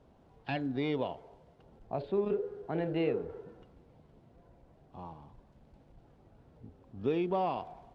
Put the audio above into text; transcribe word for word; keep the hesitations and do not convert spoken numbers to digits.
and Deva. Asur and Dev. Ah. Deva